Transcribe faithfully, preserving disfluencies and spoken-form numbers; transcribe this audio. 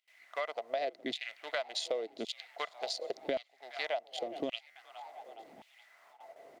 kord on mehed küsinud lugemissoovitust, kurtes, et pea kogu kirjandus on suunatud